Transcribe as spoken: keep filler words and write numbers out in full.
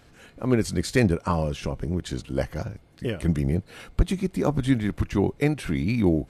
I mean, it's an extended hours shopping, which is lekker, yeah. convenient. But you get the opportunity to put your entry, your